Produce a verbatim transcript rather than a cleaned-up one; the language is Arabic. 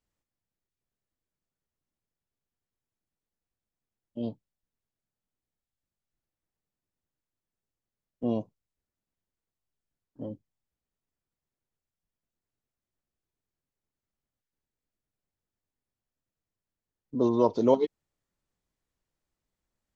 مم. مم. مم. بالظبط اللي هو ايه.